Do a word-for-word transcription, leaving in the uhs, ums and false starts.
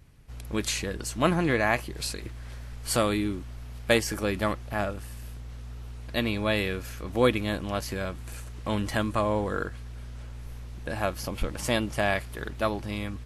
which is one hundred accuracy. So you basically don't have any way of avoiding it unless you have own tempo or have some sort of sand attack or double team.